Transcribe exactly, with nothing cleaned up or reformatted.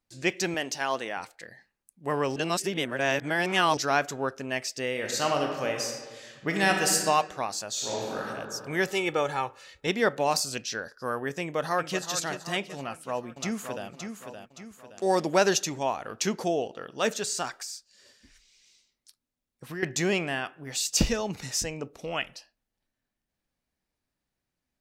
victim mentality after, where we're marrying I'll drive to work the next day or some other place. We can have this thought process roll over our heads. And we were thinking about how maybe our boss is a jerk, or we were thinking about how our kids just aren't thankful enough for all we do for them, do for them, do for them, or the weather's too hot, or too cold, or life just sucks. If we are doing that, we are still missing the point.